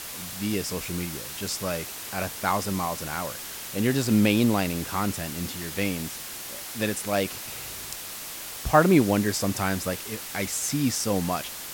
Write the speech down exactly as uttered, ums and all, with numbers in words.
via social media, just like at a thousand miles an hour. And you're just mainlining content into your veins that it's like, part of me wonders sometimes, like, if I see so much.